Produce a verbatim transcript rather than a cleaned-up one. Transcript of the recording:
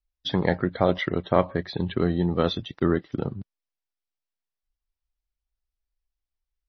agricultural topics into a university curriculum.